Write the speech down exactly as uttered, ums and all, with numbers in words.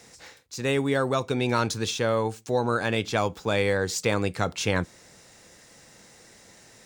Today we are welcoming onto the show former N H L player, Stanley Cup champ.